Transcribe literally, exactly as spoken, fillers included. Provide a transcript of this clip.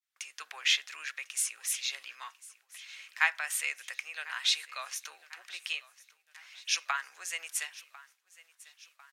ti do boljše družbe, ki si jo vsi želimo. Kaj pa se je dotaknilo naših gostov v publiki? Župan Vuzenice.